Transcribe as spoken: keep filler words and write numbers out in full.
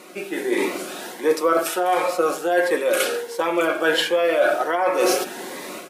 Для Творца, Создателя, самая большая радость